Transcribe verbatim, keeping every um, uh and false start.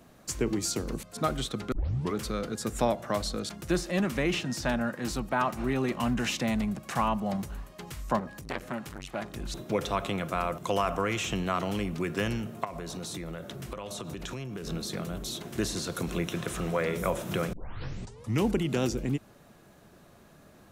that we serve. It's not just a build, but it's a, it's a thought process. This Innovation Center is about really understanding the problem from different perspectives. We're talking about collaboration not only within our business unit, but also between business units. This is a completely different way of doing it. Nobody does any